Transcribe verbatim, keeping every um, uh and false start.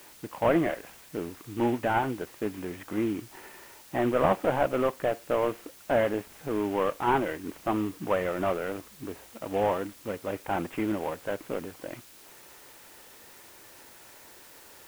recording artists who've moved on to Fiddler's Green. And we'll also have a look at those artists who were honoured in some way or another with awards, like Lifetime Achievement Awards, that sort of thing.